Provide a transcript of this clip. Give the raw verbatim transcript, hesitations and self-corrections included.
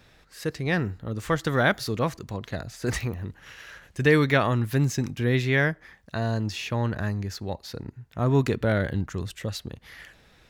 Sitting In, or the first ever episode of the podcast, Sitting In. Today we got on Vincent Drazier and Sean Angus Watson. I will get better intros, trust me.